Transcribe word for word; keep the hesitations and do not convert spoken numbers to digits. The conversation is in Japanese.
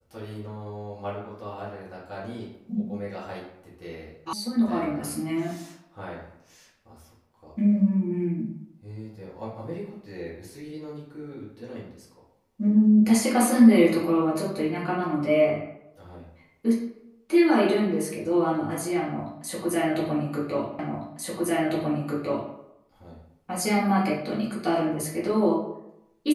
鶏の丸ごとある中にお米が入ってて、あ、そういうのがあるんでみたいな。すね。はい。あ、そっか。うんうんえー、で、あ、アメリカって薄切りの肉売ってないんですか？うん。うん、私が住んでいるところはちょっと田舎なので、はい。売ってはいるんですけど、あの、アジアの食材のとこに行くと、食材のとこに行くと、はい。アジアンマーケットに行くとあるんですけど、い